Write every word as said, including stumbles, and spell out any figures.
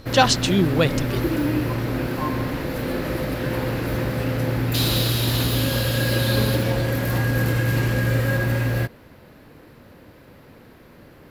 Just you wait a bit.